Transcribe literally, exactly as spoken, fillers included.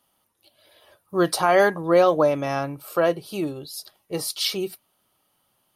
Retired railwayman Fred Hughes is chief